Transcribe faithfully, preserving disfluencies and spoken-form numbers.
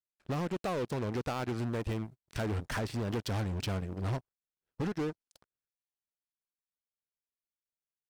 然后就到了中农，就大家就是那天开始很开心啊，就交换礼物交换礼物，然后我就觉得